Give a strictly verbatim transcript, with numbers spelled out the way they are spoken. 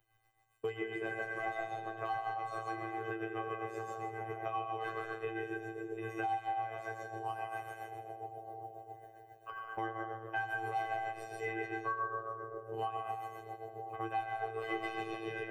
Life, or that